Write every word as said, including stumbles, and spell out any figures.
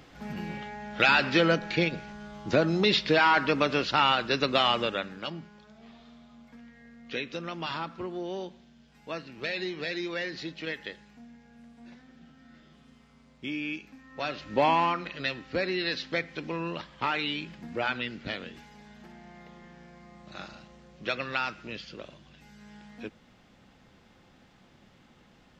Rajyalakshmi धर्मिष्ठ्याजवचसा जतगादरन्नम. Chaitanya Mahaprabhu was very, very well situated. He was born in a very respectable, high Brahmin family. Uh, Jagannath Mishra.